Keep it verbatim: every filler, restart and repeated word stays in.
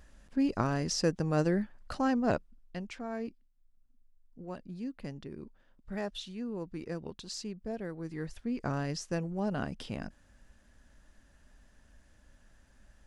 Three Eyes, said the mother, climb up and try what you can do. Perhaps you will be able to see better with your three eyes than One Eye can.